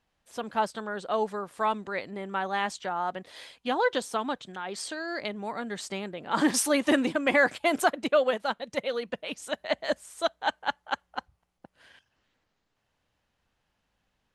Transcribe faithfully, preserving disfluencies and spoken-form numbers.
some customers over from Britain in my last job, and y'all are just so much nicer and more understanding, honestly, than the Americans I deal with on a daily basis.